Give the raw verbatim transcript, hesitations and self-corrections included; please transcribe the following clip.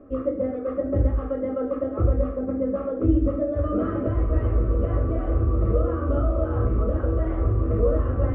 It's the generation that I would never took an other just because it's all the deep. It's a little my backpack. Gotcha. Well, I'm over. Hold up, man. Well, I'm back.